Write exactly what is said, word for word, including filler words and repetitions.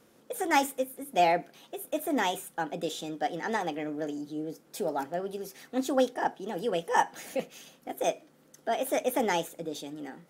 it's a nice, it's, it's there, it's it's a nice um, addition, but, you know, I'm not going to really use too a lot. Why would you use, once you wake up, you know, you wake up, that's it. But it's a, it's a nice addition, you know.